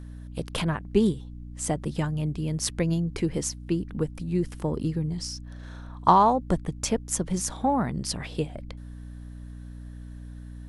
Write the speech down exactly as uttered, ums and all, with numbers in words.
"It cannot be," said the young Indian, springing to his feet with youthful eagerness. "All but the tips of his horns are hid."